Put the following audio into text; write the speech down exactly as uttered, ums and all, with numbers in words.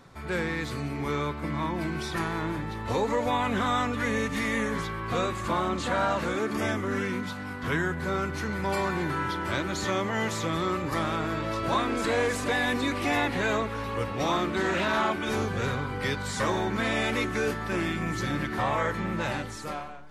Days and welcome home signs. Over one hundred years of fond childhood memories, clear country mornings and the summer sunrise. One day span you can't help but wonder how Bluebell gets so many good things in a carton that size.